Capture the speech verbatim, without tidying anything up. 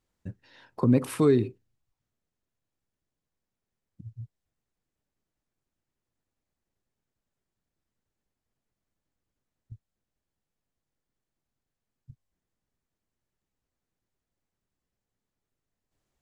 Como é que foi?